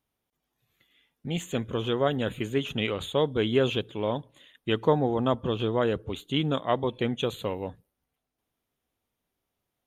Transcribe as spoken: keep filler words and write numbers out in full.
Місцем проживання фізичної особи є житло, в якому вона проживає постійно або тимчасово.